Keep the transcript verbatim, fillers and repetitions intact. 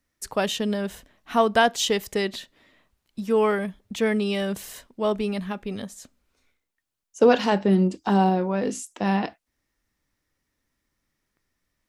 this question of how that shifted your journey of well-being and happiness. So what happened uh, was that